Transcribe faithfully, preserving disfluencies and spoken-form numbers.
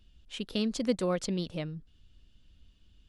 She came to the door to meet him.